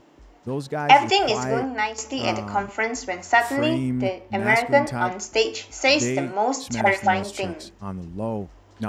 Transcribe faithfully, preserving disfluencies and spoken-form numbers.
Those guys Everything is going nicely at the conference when suddenly the American on stage says the most terrifying thing. On the low.